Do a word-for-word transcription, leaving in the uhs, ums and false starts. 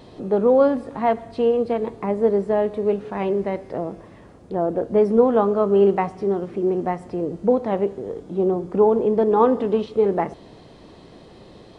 The roles have changed, and as a result you will find that uh, uh, the, there is no longer a male Bastian or a female Bastian. Both have uh, you know grown in the non-traditional Bastian.